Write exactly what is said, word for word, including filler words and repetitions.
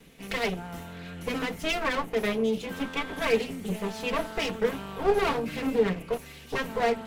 Guys, the material that I need you to get ready is a sheet of paper, una hoja en blanco, la cual